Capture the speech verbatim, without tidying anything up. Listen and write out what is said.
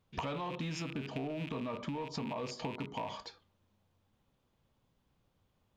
Brenner diese Bedrohung der Natur zum Ausdruck gebracht.